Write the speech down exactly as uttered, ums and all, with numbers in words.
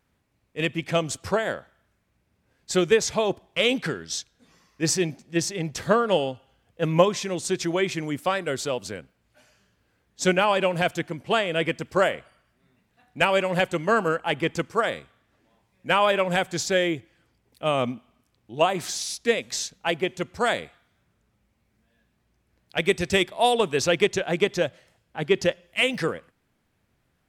and it becomes prayer. So this hope anchors this, in, this internal emotional situation we find ourselves in. So now I don't have to complain, I get to pray. Now I don't have to murmur, I get to pray. Now I don't have to say, um, life stinks, I get to pray. I get to take all of this, I get to, I get to, I get to anchor it.